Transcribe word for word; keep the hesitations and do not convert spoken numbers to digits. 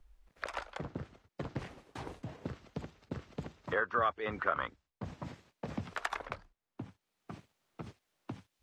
Airdrop incoming.